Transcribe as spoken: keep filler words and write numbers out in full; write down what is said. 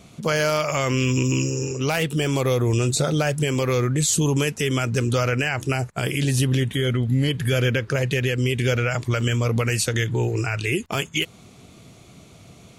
life मेम्बरहरू हुनुहुन्छ, life मेम्बरहरूले सुरुमै त्यही माध्यमद्वारा नै आफ्ना इलिजिबिलिटीहरू मिट गरेर क्राइटेरिया मिट गरेर आफूलाई मेम्बर बनाइसकेको हुनाले